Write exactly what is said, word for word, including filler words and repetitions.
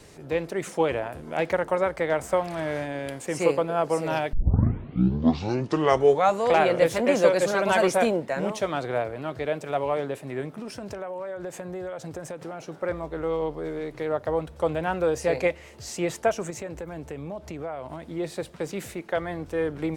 Dentro y fuera. Hay que recordar que Garzón eh, en fin, sí, fue condenado por sí. una... Pues entre el abogado claro, y el defendido, eso, que es una, una cosa, cosa distinta, ¿no? Mucho más grave, ¿no? Que era entre el abogado y el defendido. Incluso entre el abogado y el defendido, la sentencia del Tribunal Supremo que lo, eh, que lo acabó condenando decía sí. que si está suficientemente motivado, ¿no? y es específicamente